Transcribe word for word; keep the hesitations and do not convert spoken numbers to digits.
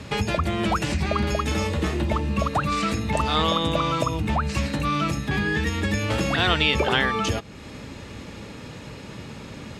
Um, I don't need an iron jump.